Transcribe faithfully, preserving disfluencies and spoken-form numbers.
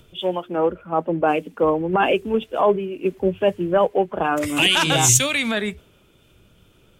zondag nodig gehad om bij te komen. Maar ik moest al die confetti wel opruimen. Ai, ja. Sorry Marie.